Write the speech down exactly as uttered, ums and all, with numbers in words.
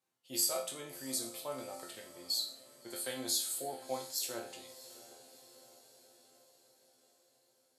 He sought to increase employment opportunities with the famous four-point strategy.